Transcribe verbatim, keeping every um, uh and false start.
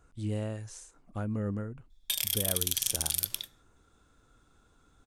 Yes, I murmured, very sad.